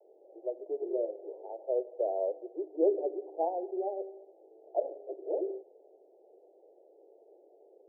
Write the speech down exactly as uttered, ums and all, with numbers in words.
He's like you did in last year. I heard that. Did you drink? Have you cried yet? I didn't drink.